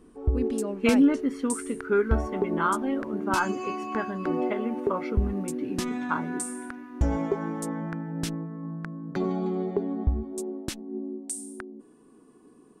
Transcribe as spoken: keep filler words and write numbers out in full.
We'd be all right. Himmler besuchte Köhler Seminare und war an experimentellen Forschungen mit ihm beteiligt.